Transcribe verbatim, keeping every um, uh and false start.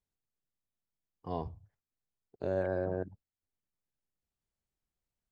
اه. آه،